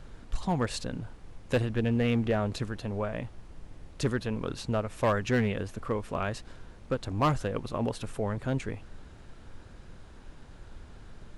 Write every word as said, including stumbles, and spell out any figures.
Palmerston, that had been a name down Tiverton way. Tiverton was not a far journey as the crow flies, but to Martha it was almost a foreign country.